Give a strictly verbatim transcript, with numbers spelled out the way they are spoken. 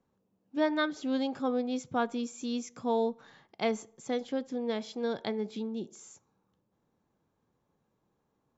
Vietnam's ruling Communist Party sees coal as central to national energy needs